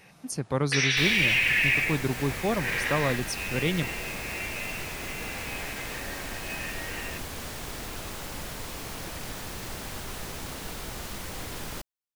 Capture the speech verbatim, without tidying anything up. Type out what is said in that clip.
По разоружению, как никакой другой форум, стало олицетворением